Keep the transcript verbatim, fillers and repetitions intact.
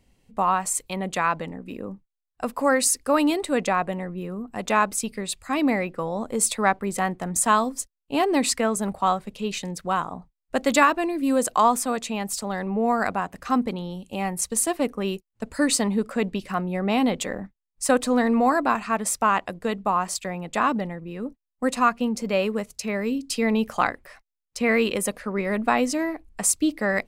boss in a job interview. Of course, going into a job interview, a job seeker's primary goal is to represent themselves and their skills and qualifications well. But the job interview is also a chance to learn more about the company and specifically the person who could become your manager. So to learn more about how to spot a good boss during a job interview, we're talking today with Terry Tierney Clark. Terry is a career advisor, a speaker,